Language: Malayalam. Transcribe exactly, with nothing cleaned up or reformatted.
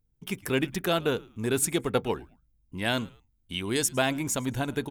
എനിക്ക് ക്രെഡിറ്റ് കാർഡ് നിരസിക്കപ്പെട്ടപ്പോൾ ഞാൻ യു.എസ്. ബാങ്കിംഗ് സംവിധാനത്തെ